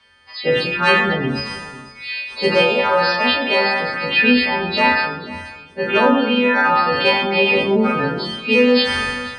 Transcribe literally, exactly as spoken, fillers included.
fifty-five minutes. Today our special guest is Patrice M. Jackson, the global leader of the Get Naked movement. Here's